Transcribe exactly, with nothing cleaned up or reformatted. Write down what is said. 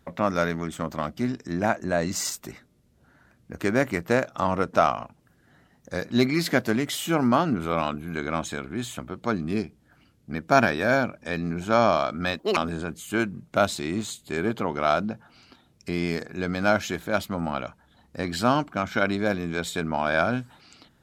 Au temps de la Révolution tranquille, la laïcité. Le Québec était en retard. Euh, L'Église catholique, sûrement, nous a rendu de grands services, on ne peut pas le nier. Mais par ailleurs, elle nous a maintenus dans des attitudes passéistes et rétrogrades, et le ménage s'est fait à ce moment-là. Exemple, quand je suis arrivé à l'Université de Montréal,